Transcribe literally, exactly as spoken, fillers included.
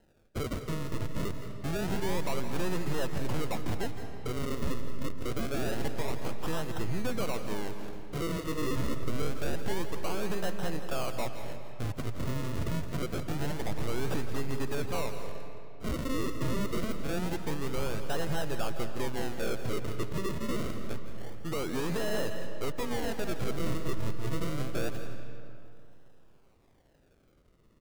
이런 식으로 막 이러는 게 정신을 맞추고 뭐 걱정하기 좀 힘들더라도 애플이 또 다른 생각하니까 막 한번 막 그럴 수 있는 일이 돼서 핸드폰으로 다른 사람들 나한테 물어보는데 그러니까 요새 어떤 회사를 대부분